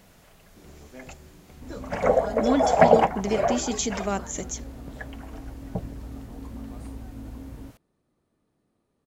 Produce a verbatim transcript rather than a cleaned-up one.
Мультфильм две тысячи двадцать.